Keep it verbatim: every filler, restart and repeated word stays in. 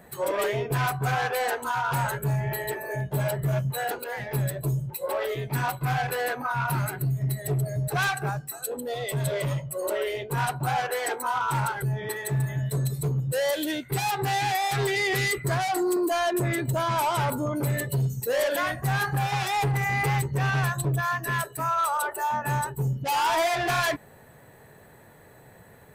कोई न परमाने जगत में, कोई न परमाने जगत में, कोई न परमाने। तेली चमेली चंदन साबुन, तेली चमेली चंदन पाउडर, चाहे